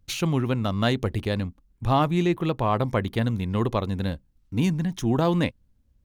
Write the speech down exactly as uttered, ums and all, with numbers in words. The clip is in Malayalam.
വർഷം മുഴുവൻ നന്നായി പഠിക്കാനും ഭാവിയിലേക്കുള്ള പാഠം പഠിക്കാനും നിന്നോട് പറഞ്ഞതിന് നീ എന്തിനാ ചൂടാവുന്നേ?